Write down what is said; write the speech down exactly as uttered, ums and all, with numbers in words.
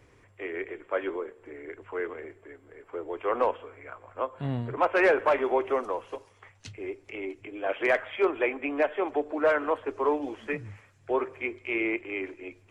eh, el fallo este, fue este, fue bochornoso, digamos, ¿no? Mm. Pero más allá del fallo bochornoso, eh, eh, la reacción, la indignación popular no se produce porque eh, eh,